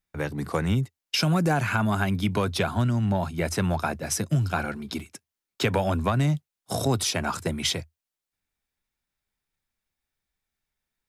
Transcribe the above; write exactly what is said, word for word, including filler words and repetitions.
منطبق می‌کنید، شما در هماهنگی با جهان و ماهیت مقدس اون قرار می‌گیرید که با عنوان خود شناخته میشه.